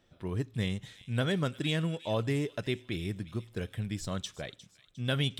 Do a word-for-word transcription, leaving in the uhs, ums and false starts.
ਪੁਰੋਹਿਤ ਨੇ ਨਵੇਂ ਮੰਤਰੀਆਂ ਨੂੰ ਅਹੁਦੇ ਅਤੇ ਭੇਦ ਗੁਪਤ ਰੱਖਣ ਦੀ ਸਹੁੰ ਚੁਕਾਈ। ਨਵੀਂ